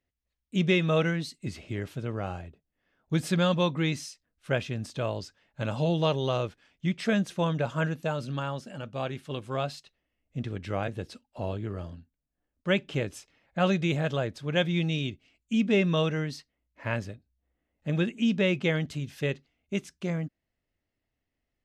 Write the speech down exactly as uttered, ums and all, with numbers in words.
eBay Motors is here for the ride. With some elbow grease, fresh installs, and a whole lot of love, you transformed one hundred thousand miles and a body full of rust into a drive that's all your own. Brake kits, L E D headlights, whatever you need, eBay Motors has it. And with eBay Guaranteed Fit, it's guaranteed.